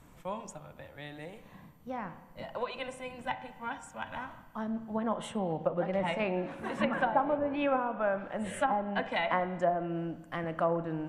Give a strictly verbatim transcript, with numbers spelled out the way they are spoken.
From some of it, really. Yeah. yeah. What are you going to sing exactly for us right now? Um, we're not sure, but we're okay. going to sing some of the new album and some, um, okay. and um, and a golden